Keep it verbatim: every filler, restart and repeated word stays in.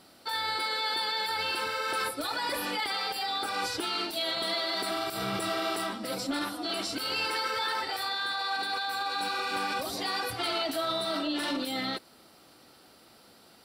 slovenskej občine, večnosť nežíme zahrá v Ušacskej doline.